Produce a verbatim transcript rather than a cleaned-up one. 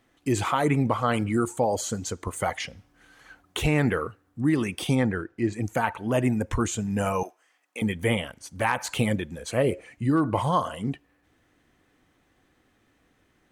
is hiding behind your false sense of perfection. Candor, really candor, is in fact letting the person know in advance. That's candidness. Hey, you're behind.